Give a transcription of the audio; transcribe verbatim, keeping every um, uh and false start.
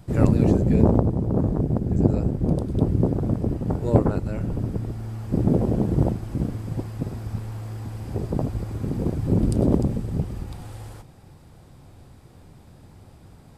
currently, which is good. There's a lower vent there.